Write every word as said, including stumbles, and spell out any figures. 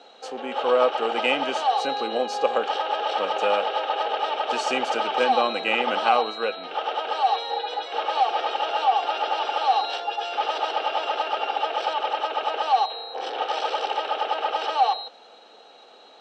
will be corrupt, or the game just simply won't start. But uh, just seems to depend on the game and how it was written.